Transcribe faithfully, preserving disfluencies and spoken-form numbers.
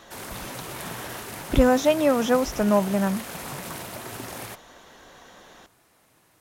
Приложение уже установлено.